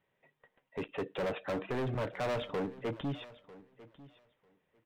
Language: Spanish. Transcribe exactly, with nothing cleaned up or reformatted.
Excepto las canciones marcadas con X.